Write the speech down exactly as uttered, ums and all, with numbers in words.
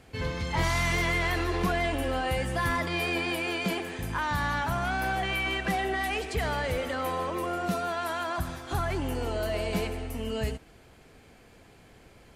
Em quên người ra đi, à ơi bên ấy trời đổ mưa, hỡi người người